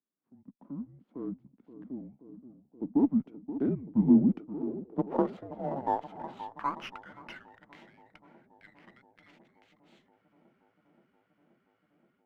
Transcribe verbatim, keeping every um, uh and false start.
From the curved sides of this cone, above it and below it, the pressing luminosity stretched into